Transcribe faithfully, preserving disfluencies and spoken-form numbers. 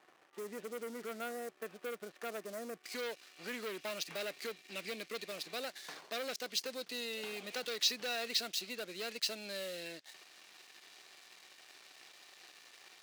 Και ήδη σε αυτό το ημίχρονο να είναι περισσότερο φρεσκάδα και να είναι πιο γρήγοροι πάνω στην μπάλα, πιο, να βγαίνουν πρώτοι πάνω στην μπάλα. Παρ' όλα αυτά πιστεύω ότι μετά το εξήντα έδειξαν ψυχή τα παιδιά, έδειξαν. Ε,